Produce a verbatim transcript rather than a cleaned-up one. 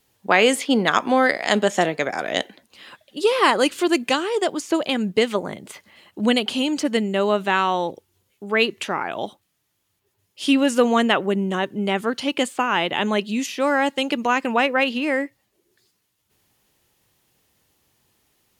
Why is he not more empathetic about it? Yeah, like for the guy that was so ambivalent when it came to the Noah Val rape trial, he was the one that would not never take a side. I'm like, you sure are thinking black and white right here?